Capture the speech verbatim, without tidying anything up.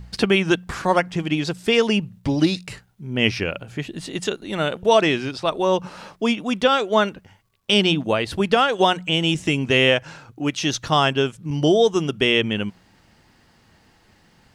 to me that productivity is a fairly bleak measure. It's, it's a, you know, what is? It's like, well, we, we don't want any waste. We don't want anything there which is kind of more than the bare minimum.